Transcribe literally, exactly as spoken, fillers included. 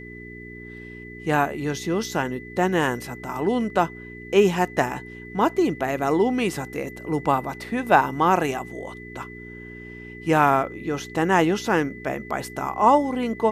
Ja jos jossain nyt tänään sataa lunta, ei hätää, Matin päivän lumisateet lupaavat hyvää marjavuotta. Ja jos tänään jossain päin paistaa aurinko,